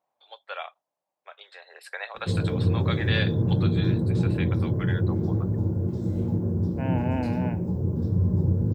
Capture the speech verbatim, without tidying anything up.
思ったら、まあ、いいんじゃないですかね。私たちもそのおかげでもっと充実した生活を送れると思うので。うんうんうん。